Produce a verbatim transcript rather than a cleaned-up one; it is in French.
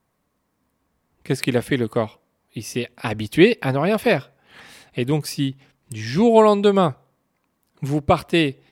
Qu'est-ce qu'il a fait le corps ? Il s'est habitué à ne rien faire. Et donc si du jour au lendemain, vous partez